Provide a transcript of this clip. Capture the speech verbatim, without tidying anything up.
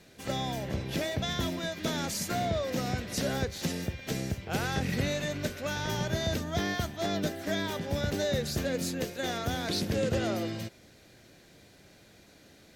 Came out with my soul untouched. I hid in the cloud and wrath of the crowd. When they said sit down, I stood up.